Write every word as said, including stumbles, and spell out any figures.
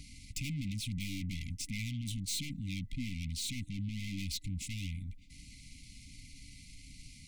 Ten minutes or thereabouts, the animals would certainly appear in a circle more or less confined.